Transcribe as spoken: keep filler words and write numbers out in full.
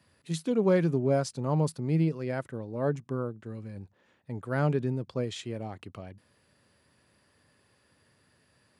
She stood away to the west, and almost immediately after a large berg drove in and grounded in the place she had occupied.